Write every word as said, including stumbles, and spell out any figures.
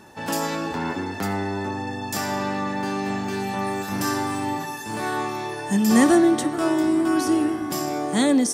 I never meant to cause you any